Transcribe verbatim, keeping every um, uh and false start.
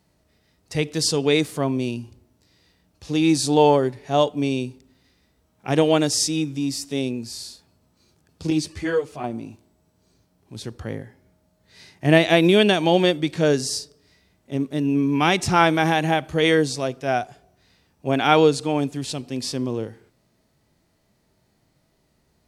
Take this away from me. Please, Lord, help me. I don't want to see these things. Please purify me, was her prayer. And I, I knew in that moment because in, in my time I had had prayers like that when I was going through something similar.